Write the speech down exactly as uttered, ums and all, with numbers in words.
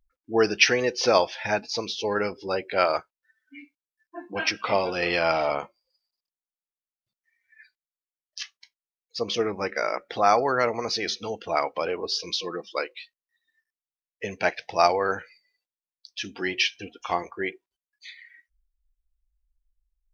where the train itself had some sort of like uh what you call a uh some sort of like a plower. I don't want to say a snow plow, but it was some sort of like impact plower to breach through the concrete.